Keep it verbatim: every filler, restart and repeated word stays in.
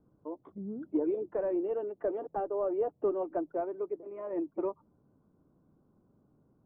uh-huh. y había un carabinero en el camión, estaba todo abierto, no alcancé a ver lo que tenía adentro.